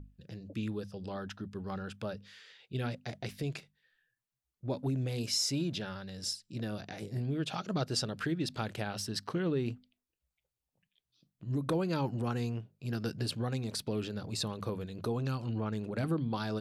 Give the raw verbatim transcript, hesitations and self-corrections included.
and be with a large group of runners. But, you know, I, I think what we may see, John, is, you know, I, and we were talking about this on our previous podcast, is clearly going out running, you know, the, this running explosion that we saw in COVID, and going out and running whatever mileage